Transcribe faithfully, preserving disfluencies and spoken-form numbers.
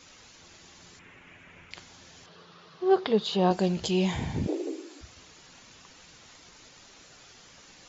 Выключи огоньки.